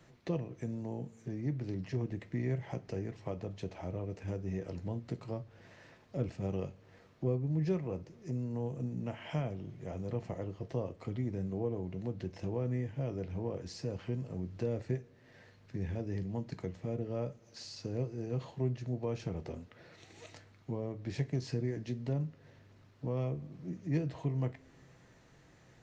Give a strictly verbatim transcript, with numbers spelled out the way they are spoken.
اضطر أنه يبذل جهد كبير حتى يرفع درجة حرارة هذه المنطقة الفارغة. وبمجرد أنه النحال يعني رفع الغطاء قليلا ولو لمدة ثواني، هذا الهواء الساخن أو الدافئ في هذه المنطقة الفارغة سيخرج مباشرة وبشكل سريع جدا ويدخل مكان